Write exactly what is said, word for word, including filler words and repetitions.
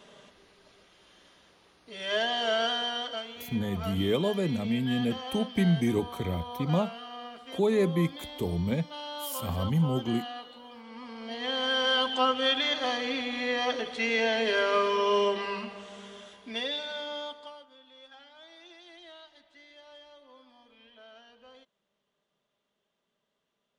dijelove namijenjene tupim birokratima koje bi k tome sami mogli.